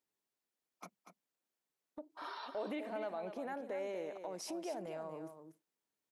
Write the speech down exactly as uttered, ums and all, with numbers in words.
어딜 가나 많긴 한데, 어, 신기하네요.